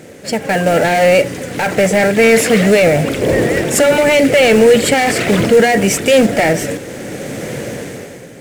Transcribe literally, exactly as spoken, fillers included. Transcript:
Mucha calor, a, a pesar de eso llueve. Somos gente de muchas culturas distintas.